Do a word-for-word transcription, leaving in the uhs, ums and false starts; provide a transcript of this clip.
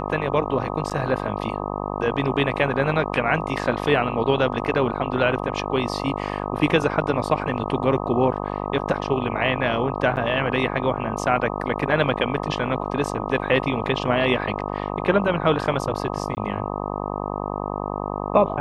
التانية برضو هيكون سهل افهم فيها. ده بيني وبينك يعني، لان انا كان عندي خلفيه عن الموضوع ده قبل كده، والحمد لله عرفت امشي كويس فيه. وفي كذا حد نصحني من التجار الكبار افتح شغل معانا او انت اعمل اي حاجه واحنا هنساعدك، لكن انا ما كملتش لان انا كنت لسه في بدايه حياتي وما كانش معايا اي حاجه. الكلام ده من حوالي خمس او ست سنين يعني. طب